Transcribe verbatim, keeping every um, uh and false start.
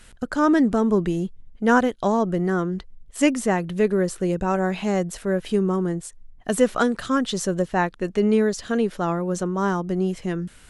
A common bumblebee, not at all benumbed, zigzagged vigorously about our heads for a few moments, as if unconscious of the fact that the nearest honey flower was a mile beneath him.